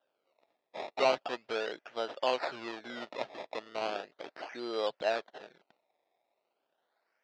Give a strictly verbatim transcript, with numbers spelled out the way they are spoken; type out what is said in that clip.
Zuckerberg was also relieved of his command of Europe acting.